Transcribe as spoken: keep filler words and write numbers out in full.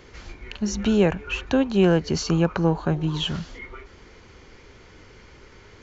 сбер что делать если я плохо вижу